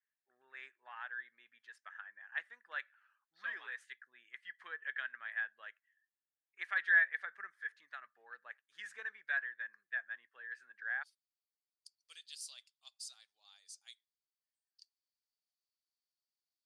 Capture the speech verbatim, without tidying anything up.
late lottery, maybe just behind that. I think, like, so realistically, much. if you put a gun to my head, like, if I draft, if I put him fifteenth on a board, like, he's going to be better than that many players in the draft. But it just, like, upside-wise, I...